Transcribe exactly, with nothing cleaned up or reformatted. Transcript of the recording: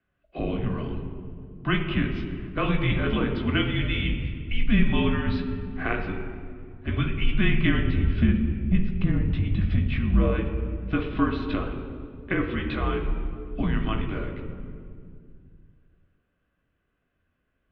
All your own. Brake kits, L E D headlights, whatever you need, eBay Motors has it. And with eBay Guaranteed Fit, it's guaranteed to fit your ride the first time, every time, or your money back.